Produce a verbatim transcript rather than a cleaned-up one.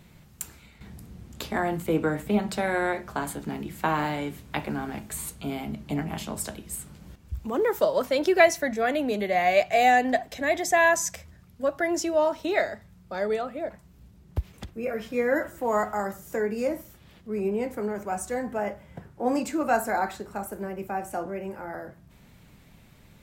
Karen Faber-Fanter, class of ninety-five, economics and international studies. Wonderful. Well, thank you guys for joining me today. And can I just ask, what brings you all here? Why are we all here? We are here for our thirtieth reunion from Northwestern, but only two of us are actually class of ninety-five celebrating our